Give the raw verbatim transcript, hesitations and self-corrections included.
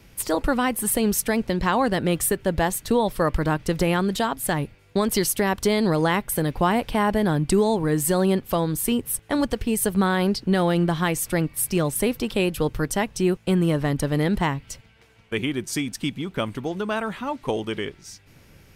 still provides the same strength and power that makes it the best tool for a productive day on the job site. Once you're strapped in, relax in a quiet cabin on dual resilient foam seats and with the peace of mind knowing the high-strength steel safety cage will protect you in the event of an impact. The heated seats keep you comfortable no matter how cold it is.